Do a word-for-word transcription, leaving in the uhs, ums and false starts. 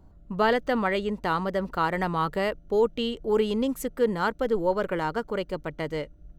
பலத்த மழையின் தாமதம் காரணமாக போட்டி ஒரு இன்னிங்ஸுக்கு நாற்பது ஓவர்களாக குறைக்கப்பட்டது.